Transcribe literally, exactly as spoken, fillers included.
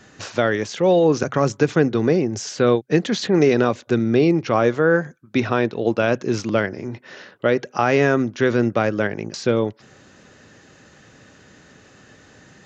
various roles across different domains. So interestingly enough, the main driver behind all that is learning, right? I am driven by learning. So